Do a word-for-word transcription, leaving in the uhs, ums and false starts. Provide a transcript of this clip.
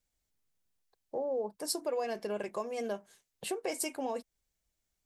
Uh, está súper bueno, te lo recomiendo. Yo empecé como,